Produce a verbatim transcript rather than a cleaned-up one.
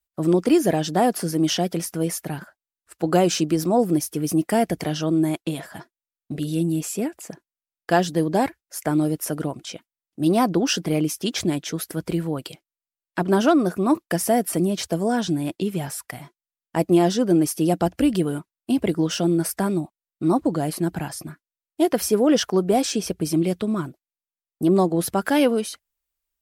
Внутри зарождаются замешательство и страх. В пугающей безмолвности возникает отраженное эхо. Биение сердца? Каждый удар становится громче. Меня душит реалистичное чувство тревоги. Обнаженных ног касается нечто влажное и вязкое. От неожиданности я подпрыгиваю и приглушенно стану, но пугаюсь напрасно. Это всего лишь клубящийся по земле туман. Немного успокаиваюсь